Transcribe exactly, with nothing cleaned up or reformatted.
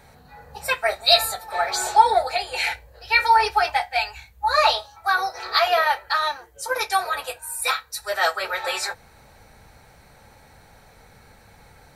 Except for this, of course. Oh, hey, be careful where you point that thing. Why? Well, I, uh, um, sort of don't want to get zapped with a wayward laser.